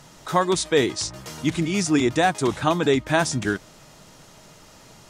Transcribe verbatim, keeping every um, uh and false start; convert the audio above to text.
Cargo space. You can easily adapt to accommodate passenger.